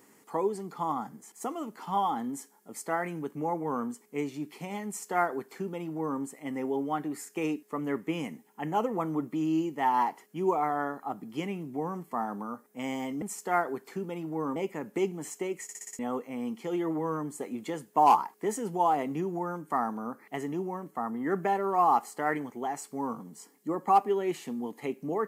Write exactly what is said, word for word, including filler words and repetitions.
Pros and cons. Some of the cons of starting with more worms is you can start with too many worms and they will want to escape from their bin. Another one would be that you are a beginning worm farmer and start with too many worms, make a big mistake, you know, and kill your worms that you just bought. This is why a new worm farmer, as a new worm farmer, you're better off starting with less worms. Your population will take more